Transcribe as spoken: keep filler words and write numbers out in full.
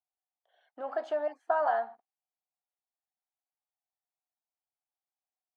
Nunca tinha ouvido falar.